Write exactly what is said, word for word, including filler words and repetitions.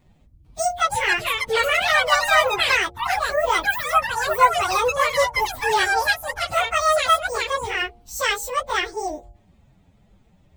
शाश्वत राहील.